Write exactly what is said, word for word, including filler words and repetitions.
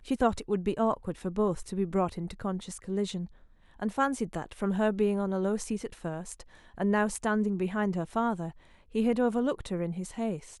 She thought it would be awkward for both to be brought into conscious collision, and fancied that, from her being on a low seat at first, and now standing behind her father, he had overlooked her in his haste.